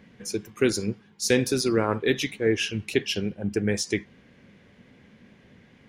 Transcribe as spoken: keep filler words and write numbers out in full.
at the prison centers around education, kitchen, and domestic